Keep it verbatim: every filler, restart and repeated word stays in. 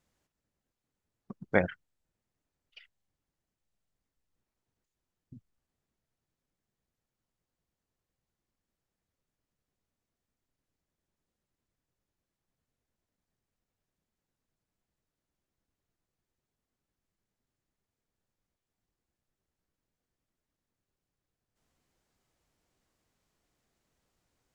Ver.